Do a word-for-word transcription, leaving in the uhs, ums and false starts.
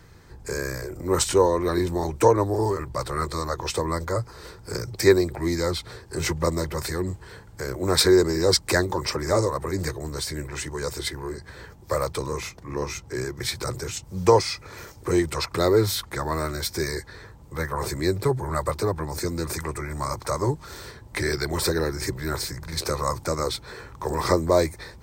Eh, nuestro organismo autónomo, el Patronato de la Costa Blanca, eh, tiene incluidas en su plan de actuación eh, una serie de medidas que han consolidado la provincia como un destino inclusivo y accesible para todos los eh, visitantes. Dos proyectos claves que avalan este reconocimiento: por una parte, la promoción del cicloturismo adaptado, que demuestra que las disciplinas ciclistas adaptadas como el handbike